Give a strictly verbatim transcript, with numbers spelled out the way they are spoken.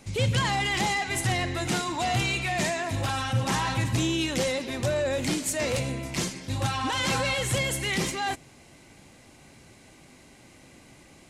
He flirted every step of the way, girl. I could feel every word he'd say. My resistance was